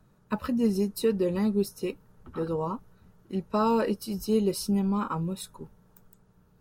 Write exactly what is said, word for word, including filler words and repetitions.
Après des études de linguistique, de droit, il part étudier le cinéma à Moscou.